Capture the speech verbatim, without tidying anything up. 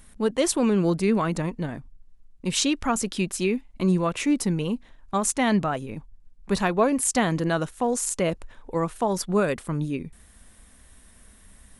What this woman will do, I don't know. If she prosecutes you, and you are true to me, I'll stand by you. But I won't stand another false step or a false word from you.